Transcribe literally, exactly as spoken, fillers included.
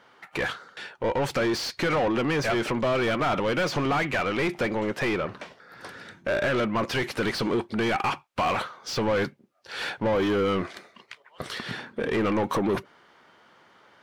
Och ofta i scroll, det minns ja. vi ju från början där. Det var ju det som laggade lite en gång i tiden. Eller man tryckte liksom upp nya appar. Så var ju, var ju innan de kom upp